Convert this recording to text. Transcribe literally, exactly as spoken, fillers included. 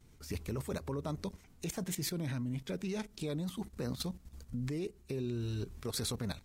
si es que lo fuera. Por lo tanto, estas decisiones administrativas quedan en suspenso del proceso penal.